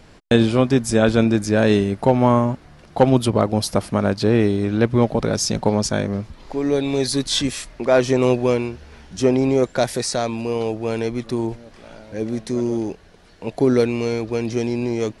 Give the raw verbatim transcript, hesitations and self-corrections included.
J'en te dis, j'en te dis, et comment comment tu pas un staff manager et les premiers contrats signé comment ça même. Colonne moi autres chiffres, engagé non bon Johnny New York a fait ça moi bon et puis tout et puis tout en colonne moi bon Johnny New York